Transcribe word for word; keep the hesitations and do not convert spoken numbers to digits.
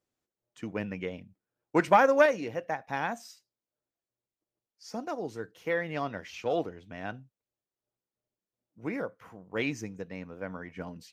to win the game. Which, by the way, you hit that pass. Sun Devils are carrying you on their shoulders, man. We are praising the name of Emory Jones